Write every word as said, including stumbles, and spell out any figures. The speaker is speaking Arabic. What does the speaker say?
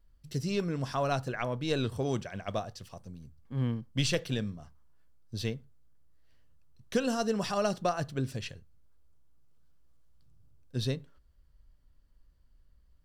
كثير من المحاولات العربية للخروج عن عباءة الفاطميين م. بشكل ما. زين، كل هذه المحاولات باءت بالفشل. زين،